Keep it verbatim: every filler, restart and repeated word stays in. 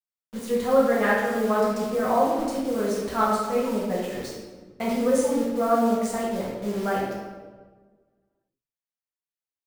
Mister Tulliver naturally wanted to hear all the particulars of Tom's trading adventures, and he listened with growing excitement and delight.